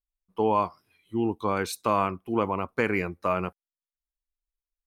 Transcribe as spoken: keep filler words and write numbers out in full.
julkaistaan tulevana perjantaina.